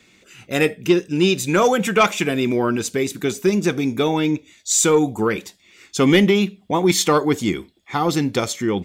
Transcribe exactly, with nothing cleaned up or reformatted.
And it get, needs no introduction anymore in this space because things have been going so great. So Mindy, why don't we start with you? How's industrial